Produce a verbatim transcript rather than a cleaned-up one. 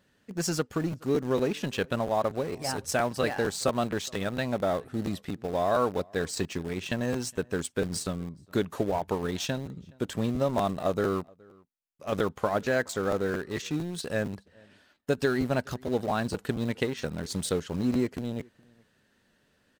this is a pretty good relationship in a lot of ways. Yeah. It sounds like yeah. there's some understanding about who these people are, what their situation is, that there's been some good cooperation between them on other other projects or other issues, and that there are even a couple of lines of communication. There's some social media communication.